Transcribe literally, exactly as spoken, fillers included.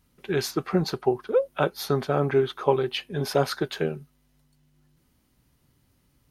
is the principal at Saint Andrew's College in Saskatoon.